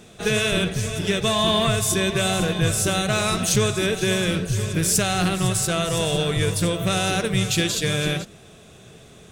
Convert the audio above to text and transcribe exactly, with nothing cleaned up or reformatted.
دیگه باعث درد سرم شده دل، به صحن و سرای تو پر میکشه.